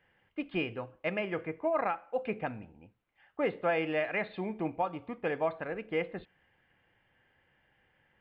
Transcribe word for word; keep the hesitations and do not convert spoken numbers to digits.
Ti chiedo, è meglio che corra o che cammini? Questo è il riassunto un po' di tutte le vostre richieste.